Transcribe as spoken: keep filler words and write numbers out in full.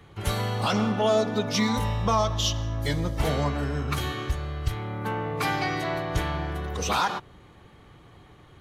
Unplug the jukebox in the corner, 'cause I